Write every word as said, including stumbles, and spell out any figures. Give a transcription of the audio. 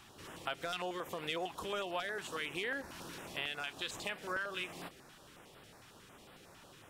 I've gone over from the old coil wires right here, and I've just temporarily